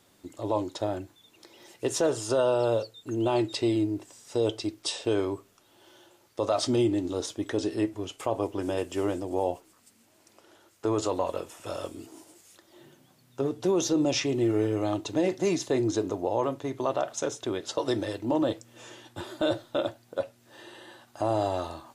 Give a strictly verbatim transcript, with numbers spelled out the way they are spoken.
a long time. It says uh, nineteen thirty-two, but that's meaningless because it, it was probably made during the war. There was a lot of um, there, there was the machinery around to make these things in the war, and people had access to it, so they made money. ah.